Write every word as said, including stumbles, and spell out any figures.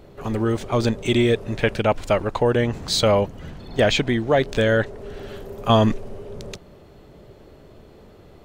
on the roof. I was an idiot and picked it up without recording, so yeah, it should be right there. Um,